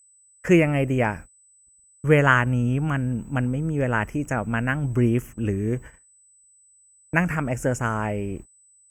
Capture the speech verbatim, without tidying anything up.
คือยังไงดีอะเวลานี้มันมันไม่มีเวลาที่จะมานั่งบรีฟหรือนั่งทำเอ็กซ์เซอร์ไซส์